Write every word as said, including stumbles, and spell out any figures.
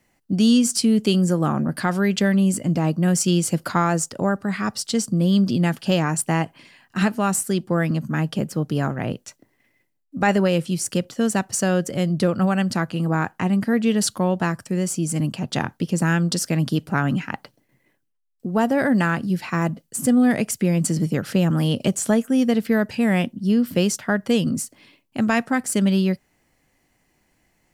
These two things alone, recovery journeys and diagnoses, have caused or perhaps just named enough chaos that I've lost sleep worrying if my kids will be all right. By the way, if you skipped those episodes and don't know what I'm talking about, I'd encourage you to scroll back through the season and catch up because I'm just going to keep plowing ahead. Whether or not you've had similar experiences with your family, it's likely that if you're a parent, you faced hard things. And by proximity, your